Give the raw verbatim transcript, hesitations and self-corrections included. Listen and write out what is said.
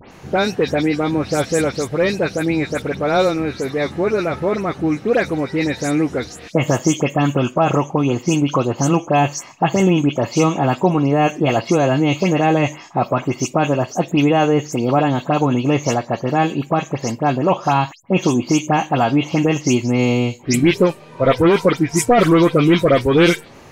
También vamos a hacer las ofrendas, también está preparado nuestro, de acuerdo a la forma, cultura como tiene San Lucas. Es así que tanto el párroco y el síndico de San Lucas hacen la invitación a la comunidad y a la ciudadanía en general a participar de las actividades que llevarán a cabo en la iglesia La Catedral y Parque Central de Loja en su visita a la Virgen del Cisne. Te invito para poder participar, luego también para poder